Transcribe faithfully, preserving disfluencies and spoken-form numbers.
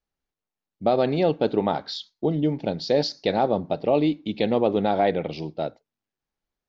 Va venir el Petromax, un llum francès que anava amb petroli i que no va donar gaire resultat.